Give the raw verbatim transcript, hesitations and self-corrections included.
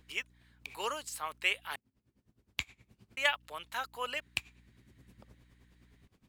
ᱞᱟᱹᱜᱤᱫ ᱜᱚᱨᱚᱡᱽ ᱥᱟᱶᱛᱮ ᱨᱮᱭᱟᱜ ᱯᱚᱱᱛᱷᱟ ᱠᱚᱞᱮ